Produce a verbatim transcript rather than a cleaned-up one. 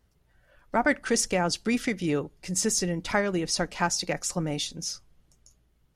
Robert Christgau's brief review consisted entirely of sarcastic exclamations.